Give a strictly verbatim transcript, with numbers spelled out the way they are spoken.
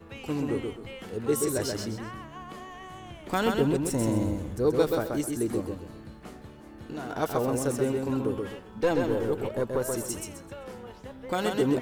Kundo, Ebesi Lashibi, Kwano de Mutin, the Obefa East Legon, Afa Wansa Ben Kundo, Denver, Local Airport City, Kwano de